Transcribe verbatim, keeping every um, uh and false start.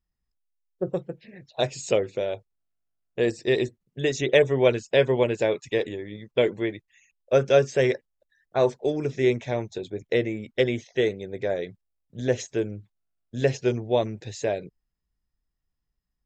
That's so fair. It's it's literally everyone is everyone is out to get you. You don't really. I'd, I'd say out of all of the encounters with any anything in the game, less than less than one percent